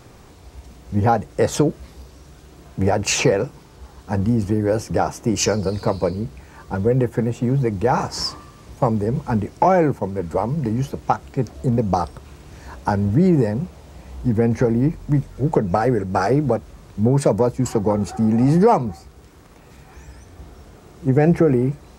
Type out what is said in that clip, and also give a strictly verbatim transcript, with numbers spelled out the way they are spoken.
we had Esso, we had Shell, and these various gas stations and company. And when they finished using the gas from them and the oil from the drum, they used to pack it in the back. And we then, eventually, we, who could buy will buy, but most of us used to go and steal these drums. Eventually,